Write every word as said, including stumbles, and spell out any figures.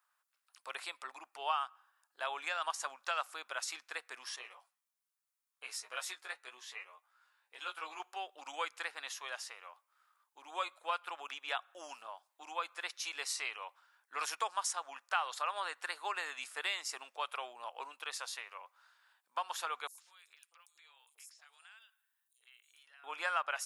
Por ejemplo, el grupo A, la goleada más abultada fue Brasil tres, Perú cero. Ese, Brasil tres, Perú cero. El otro grupo, Uruguay tres, Venezuela cero. Uruguay cuatro, Bolivia uno. Uruguay tres, Chile cero. Los resultados más abultados, hablamos de tres goles de diferencia en un cuatro a uno o en un tres a cero. Vamos a lo que fue el propio hexagonal eh, y la goleada Brasil.